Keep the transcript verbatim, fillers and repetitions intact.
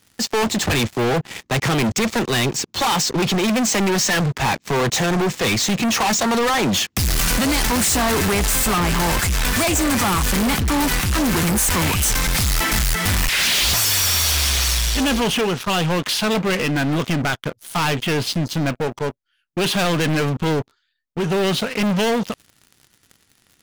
four to twenty-four. They come in different lengths, plus we can even send you a sample pack for a returnable fee so you can try some of the range. The Netball Show with Flyhawk, raising the bar for netball and women's sport. The Netball Show with Flyhawk, celebrating and looking back at five years since the Netball Cup was held in Liverpool, with those involved